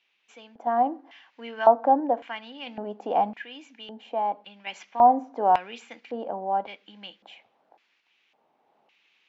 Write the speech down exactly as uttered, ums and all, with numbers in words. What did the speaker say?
At the same time, we welcome the funny and witty entries being shared in response to our recently awarded image.